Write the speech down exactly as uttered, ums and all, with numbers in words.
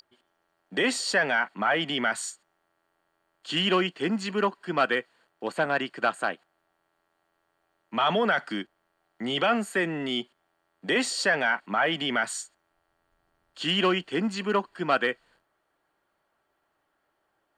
列車が参ります。黄色い点字ブロックまでお下がりください。まもなくにばん線に列車が参ります。黄色い点字ブロックまで